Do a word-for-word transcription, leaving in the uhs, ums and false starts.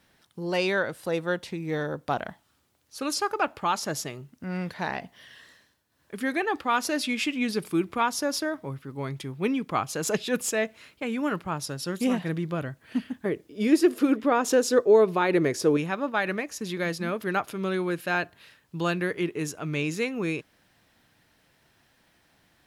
layer of flavor to your butter. So let's talk about processing. Okay. If you're going to process, you should use a food processor, or if you're going to, when you process, I should say, yeah, you want a processor. It's yeah. not going to be butter. All right. Use a food processor or a Vitamix. So we have a Vitamix, as you guys know. If you're not familiar with that blender, it is amazing. We